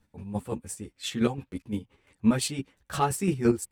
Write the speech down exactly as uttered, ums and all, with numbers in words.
ꯃꯐꯝ ꯑꯁꯤ ꯁꯤꯜꯂꯣꯡ ꯄꯤꯛꯅꯤ꯫ ꯃꯁꯤ ꯈꯥꯁꯤ ꯍꯤꯜꯁ